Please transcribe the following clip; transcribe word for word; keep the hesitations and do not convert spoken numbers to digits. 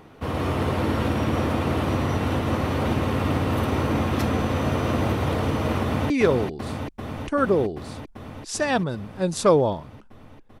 eels, turtles, salmon, and so on.